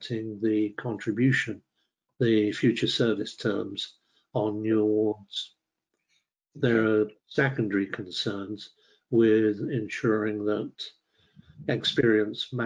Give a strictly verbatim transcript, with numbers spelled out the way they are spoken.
the contribution, the future service terms on new awards. There are secondary concerns with ensuring that experienced